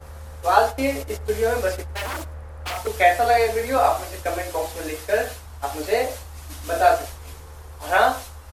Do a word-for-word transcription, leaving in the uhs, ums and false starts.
तो आज के इस वीडियो में बस इतना ही। आपको कैसा लगा वीडियो आप मुझे कमेंट बॉक्स में लिखकर आप मुझे बता सकते हैं। और हाँ,